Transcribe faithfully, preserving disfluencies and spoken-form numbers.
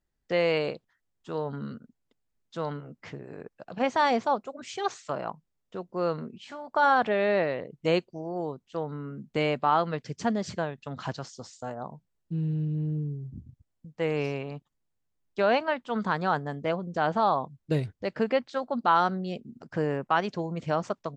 그때 좀, 좀 그 회사에서 조금 쉬었어요. 조금 휴가를 내고 좀 내 마음을 되찾는 시간을 좀 가졌었어요. 음, 네. 여행을 좀 다녀왔는데 혼자서. 네. 근데 그게 조금 마음이 그 많이 도움이 되었었던